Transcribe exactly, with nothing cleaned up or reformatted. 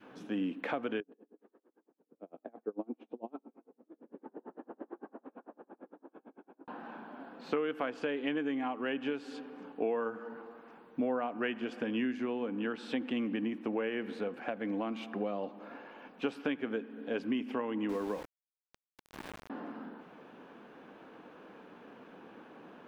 It's the coveted uh, after lunch slot. So if I say anything outrageous or more outrageous than usual and you're sinking beneath the waves of having lunched, well, just think of it as me throwing you a rope.